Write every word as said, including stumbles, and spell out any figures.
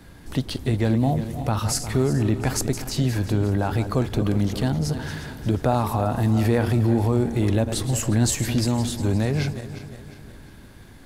Également parce que les perspectives de la récolte deux mille quinze, de par un hiver rigoureux et l'absence ou l'insuffisance de neige,